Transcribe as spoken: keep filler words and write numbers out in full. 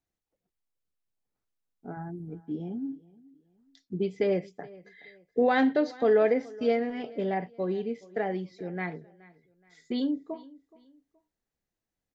Ah, muy bien. Dice esta. ¿Cuántos colores tiene el arco iris tradicional? ¿Cinco,